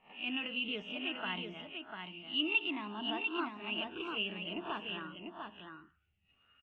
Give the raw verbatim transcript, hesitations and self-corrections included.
என்னோட வீடியோஸ் போய் பாருங்க போய் பாருங்க இன்னைக்கு நாம பத்மாசனம் எப்படி செய்யறதுன்னு பார்க்கலாம் பார்க்கலாம்